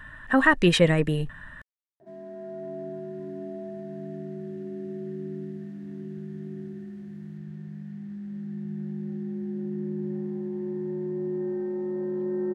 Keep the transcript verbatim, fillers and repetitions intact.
How happy should I be?